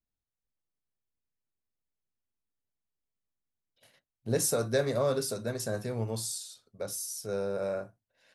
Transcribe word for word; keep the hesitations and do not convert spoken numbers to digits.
لسه قدامي اه لسه قدامي سنتين ونص بس. آه